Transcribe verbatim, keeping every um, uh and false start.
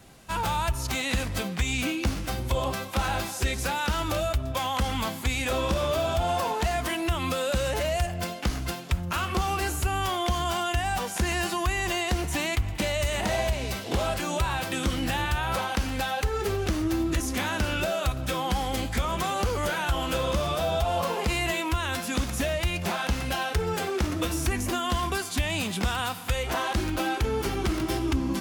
My heart skipped a beat. Four, five, six, I'm up on my feet. Oh, every number hit. I'm holding someone else's winning ticket. Hey, what do I do now? This kind of luck don't come around. Oh, it ain't mine to take, but six numbers change my fate.